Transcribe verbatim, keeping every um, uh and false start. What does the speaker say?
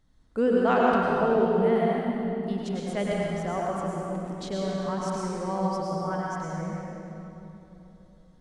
Good luck to the old men, each had said to himself as he looked at the chill and austere walls of the monastery.